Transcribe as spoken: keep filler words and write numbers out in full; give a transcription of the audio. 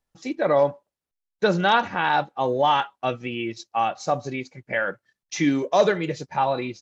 Citaro does not have a lot of these uh, subsidies compared to other municipalities